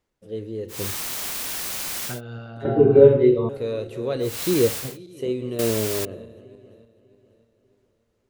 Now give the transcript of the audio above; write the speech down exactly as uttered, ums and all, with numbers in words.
Vraie vie et tout. Euh, donc, euh, tu vois, les filles, c'est une, euh,